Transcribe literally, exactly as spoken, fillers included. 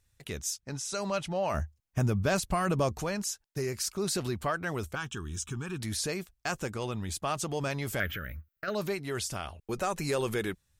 jackets, and so much more. And the best part about Quince, they exclusively partner with factories committed to safe, ethical, and responsible manufacturing. Elevate your style without the elevated